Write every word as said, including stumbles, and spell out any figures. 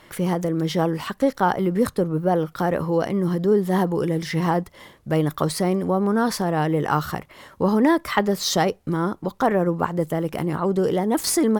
في هذا المجال. الحقيقة اللي بيخطر ببال القارئ هو أنه هدول ذهبوا إلى الجهاد بين قوسين ومناصرة للآخر، وهناك حدث شيء ما وقرروا بعد ذلك أن يعودوا إلى نفس